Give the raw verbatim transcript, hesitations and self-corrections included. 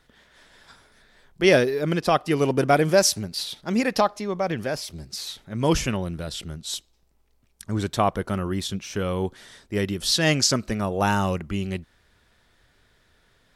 But yeah, I'm going to talk to you a little bit about investments. I'm here to talk to you about investments, emotional investments. It was a topic on a recent show, the idea of saying something aloud, being a